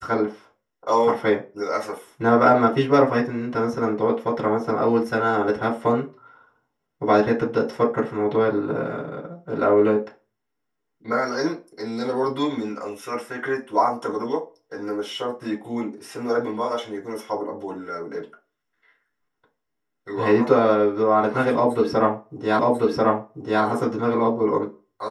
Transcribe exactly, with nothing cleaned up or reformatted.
تخلف اه حرفيا. للاسف. انما بقى ما فيش بقى رفاهية ان انت مثلا تقعد فترة مثلا اول سنة بتهاف فن، وبعد كده تبدأ تفكر في موضوع ال- الاولاد. مع العلم ان انا برضو من انصار فكره وعن تجربه ان مش شرط يكون السن قريب من بعض عشان يكونوا اصحاب الاب وال- والابن. هو هي دي اهم بتبقى بتبقى على اهم دماغ حاجه الاب في بصراحة، دي على الاب بصراحة، دي على حسب دماغ الاب والام.